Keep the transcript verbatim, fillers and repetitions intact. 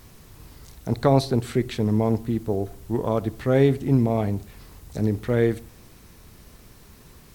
and constant friction among people who are depraved in mind and depraved